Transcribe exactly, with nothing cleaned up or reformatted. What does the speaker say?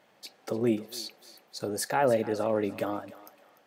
the leaves. So the skylight is already gone.